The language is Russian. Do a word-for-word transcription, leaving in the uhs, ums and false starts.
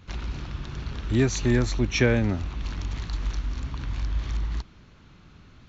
если я случайно